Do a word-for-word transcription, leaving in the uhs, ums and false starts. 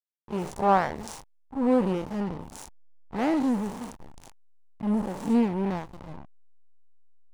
these tribes who will be attendants, and who will, and who will be reenacting.